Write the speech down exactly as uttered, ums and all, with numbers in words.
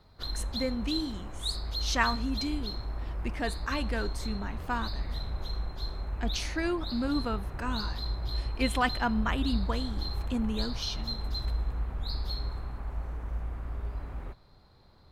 then these shall he do, because I go to my Father. A true move of God is like a mighty wave in the ocean.